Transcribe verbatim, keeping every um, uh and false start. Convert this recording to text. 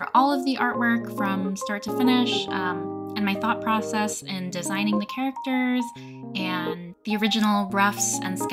all of the artwork from start to finish, um, and my thought process in designing the characters and the original roughs and sketches